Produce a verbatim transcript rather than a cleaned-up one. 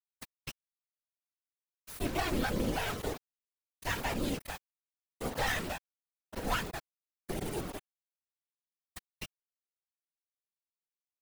Uganda Milambo, Tanganyika, Uganda, Rwanda,